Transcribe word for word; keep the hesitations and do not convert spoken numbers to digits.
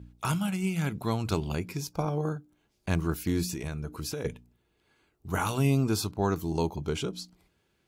Amari had grown to like his power and refused to end the crusade. Rallying the support of the local bishops,